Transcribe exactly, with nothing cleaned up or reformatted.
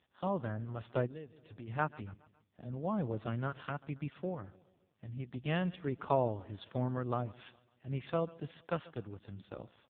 How then must I live to be happy? And why was I not happy before? And he began to recall his former life, and he felt disgusted with himself.